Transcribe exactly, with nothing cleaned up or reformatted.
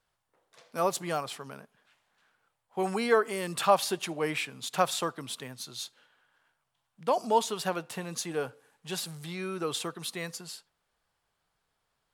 Now let's be honest for a minute. When we are in tough situations, tough circumstances, don't most of us have a tendency to just view those circumstances